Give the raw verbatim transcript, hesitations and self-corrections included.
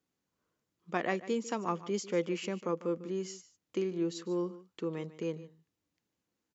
But I think some of these traditions probably still useful to maintain.